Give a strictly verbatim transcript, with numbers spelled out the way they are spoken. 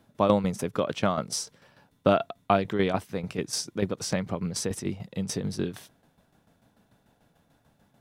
by all means they've got a chance. But I agree. I think it's they've got the same problem as City in terms of